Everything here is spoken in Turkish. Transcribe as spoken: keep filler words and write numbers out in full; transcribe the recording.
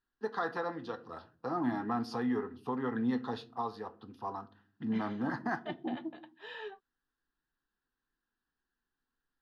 de kaytaramayacaklar. Tamam mı yani? Ben sayıyorum. Soruyorum niye kaç az yaptın falan bilmem ne.